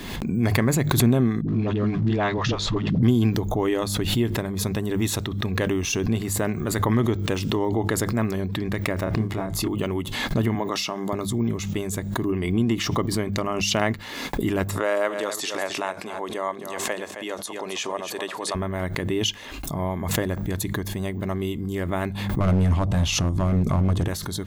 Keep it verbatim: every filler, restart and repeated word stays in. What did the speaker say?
Nekem ezek közül nem nagyon világos az, hogy mi indokolja az, hogy hirtelen viszont ennyire vissza tudtunk erősödni, hiszen ezek a mögöttes dolgok, ezek nem nagyon tűntek el, tehát infláció ugyanúgy nagyon magasan van, az uniós pénzek körül még mindig sok a bizonytalanság, illetve ugye azt is lehet látni, hogy a, a fejlett piacokon is van azért egy hozamemelkedés a, a fejlett piaci kötvényekben, ami nyilván valamilyen hatással van a magyar eszközök